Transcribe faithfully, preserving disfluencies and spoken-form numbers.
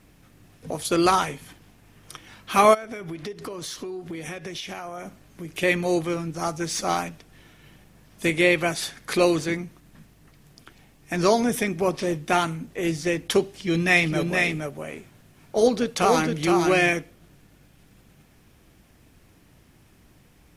of the life. However, we did go through, we had a shower, we came over on the other side, they gave us clothing, and the only thing what they've done is they took your name, your away. name away. All the time, All the time you were